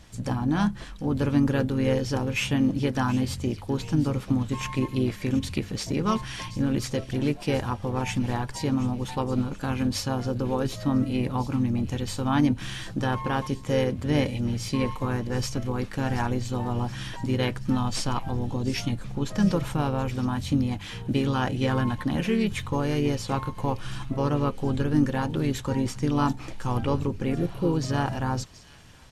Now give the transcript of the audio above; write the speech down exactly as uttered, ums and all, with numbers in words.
dana. U Drvengradu je završen jedanaesti Kustendorf muzički i filmski festival. Imali ste prilike, a po vašim reakcijama mogu slobodno kažem sa zadovoljstvom i ogromnim interesovanjem, da pratite dve emisije koje je dvesta dva realizovala direktno sa ovogodišnjeg Kustendorfa. Vaš domaćin je bila Jelena Knežević, koja je svakako boravak u Drvengradu iskoristila kao dobru priliku za razvoj